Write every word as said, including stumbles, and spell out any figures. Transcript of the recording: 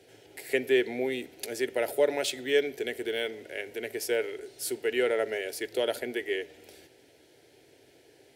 gente muy... Es decir, para jugar Magic bien tenés que, tener, eh, tenés que ser superior a la media. Es decir, toda la gente que...